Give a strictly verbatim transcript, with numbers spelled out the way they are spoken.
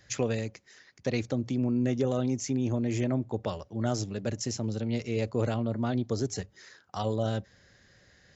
člověk, který v tom týmu nedělal nic jiného, než jenom kopal. U nás v Liberci samozřejmě i jako hrál normální pozici, ale